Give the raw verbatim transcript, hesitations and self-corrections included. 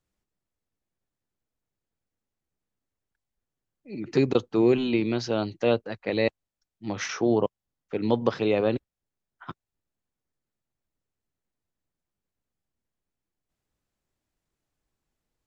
تقدر تقول لي مثلا ثلاث اكلات مشهوره في المطبخ الياباني؟